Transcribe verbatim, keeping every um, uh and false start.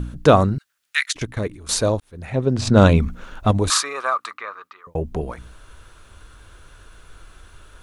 Done. Extricate yourself in heaven's name, and we'll see it out together, dear old boy.